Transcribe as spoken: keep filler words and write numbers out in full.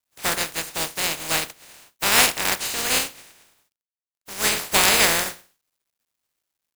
part of this whole thing. Like, I actually require